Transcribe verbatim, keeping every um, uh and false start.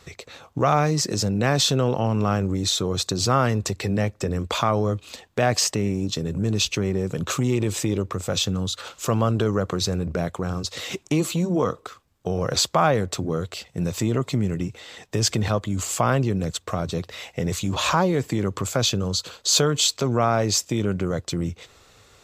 Rise is a national online resource designed to connect and empower backstage and administrative and creative theater professionals from underrepresented backgrounds. If you work or aspire to work in the theater community, this can help you find your next project. And if you hire theater professionals, search the Rise Theater Directory.